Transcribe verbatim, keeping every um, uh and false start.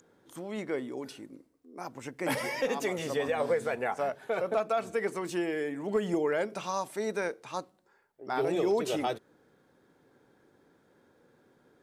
租一个游艇，那不是更简单吗？经济学家会算账。但但是这个东西，如果有人他非得他买了游艇。